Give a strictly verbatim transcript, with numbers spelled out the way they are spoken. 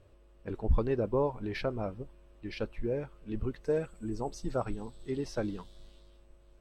Elle comprenait d'abord les Chamaves, les Chatuers, les Bructères, les Ampsivariens et les Saliens.